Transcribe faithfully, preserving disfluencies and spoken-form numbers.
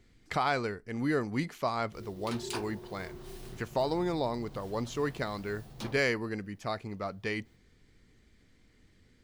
Kyler, and we are in week five of the One Story Plan. If you're following along with our One Story calendar, today we're going to be talking about day